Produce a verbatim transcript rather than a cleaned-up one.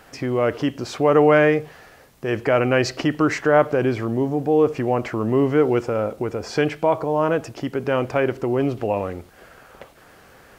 To uh, keep the sweat away, they've got a nice keeper strap that is removable if you want to remove it with a, with a cinch buckle on it to keep it down tight if the wind's blowing.